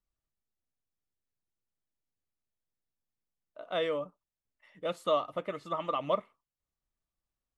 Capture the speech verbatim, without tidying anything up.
ايوه. يا اسطى فاكر الاستاذ محمد عمار؟